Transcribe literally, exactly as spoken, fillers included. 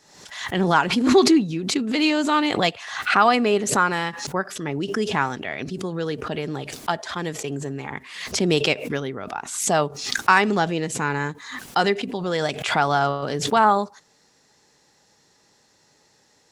And a lot of people will do YouTube videos on it, like how I made Asana work for my weekly calendar. And people really put in like a ton of things in there to make it really robust. So I'm loving Asana. Other people really like Trello as well.